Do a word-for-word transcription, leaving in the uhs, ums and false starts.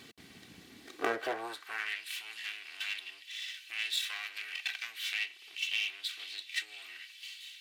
Michael was born in Fulham, Ireland, where his father, Alfred James, was a jeweller.